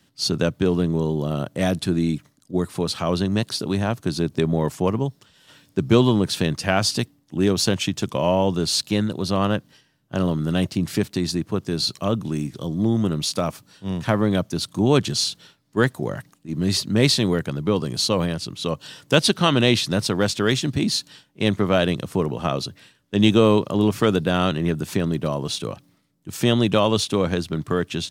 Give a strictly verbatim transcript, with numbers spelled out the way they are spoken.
So that building will uh, add to the workforce housing mix that we have because they're more affordable. The building looks fantastic. Leo essentially took all the skin that was on it. I don't know, in the nineteen fifties, they put this ugly aluminum stuff mm. covering up this gorgeous brickwork. The masonry work on the building is so handsome. So that's a combination. That's a restoration piece and providing affordable housing. Then you go a little further down and you have the Family Dollar store. The Family Dollar store has been purchased